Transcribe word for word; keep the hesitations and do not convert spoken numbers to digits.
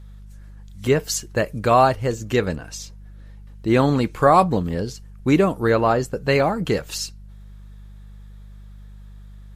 Gifts that God has given us. The only problem is we don't realize that they are gifts.